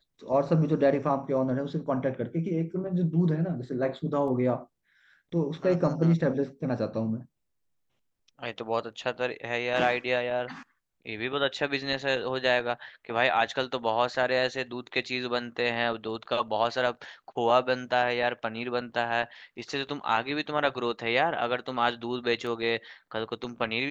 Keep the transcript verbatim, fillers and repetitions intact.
तो और सब भी जो डेयरी फार्म के ऑनर है उससे कांटेक्ट करके कि एक में जो दूध है ना, जैसे लाइक सुधा हो गया, तो उसका हम्म एक हम्म कंपनी हम्म। स्टेब्लिश करना चाहता हूँ मैं। हाँ, ये तो बहुत अच्छा तर है यार, आइडिया यार। ये भी बहुत अच्छा बिजनेस है, हो जाएगा कि भाई आजकल तो बहुत सारे ऐसे दूध के चीज बनते हैं, अब दूध का बहुत सारा खोआ बनता है यार, पनीर बनता है। इससे तो तुम आगे भी तुम्हारा ग्रोथ है यार, अगर तुम आज दूध बेचोगे, कल को तुम पनीर